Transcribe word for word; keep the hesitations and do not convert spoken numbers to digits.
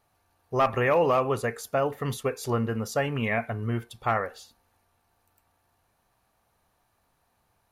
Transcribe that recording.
Labriola was expelled from Switzerland in the same year and moved to Paris.